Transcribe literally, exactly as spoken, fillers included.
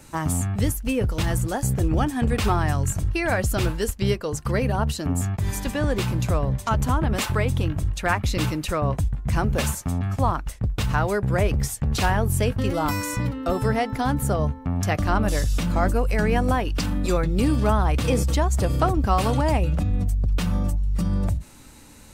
This vehicle has less than one hundred miles. Here are some of this vehicle's great options: stability control, autonomous braking, traction control, compass, clock, power brakes, child safety locks, overhead console, tachometer, cargo area light. Your new ride is just a phone call away.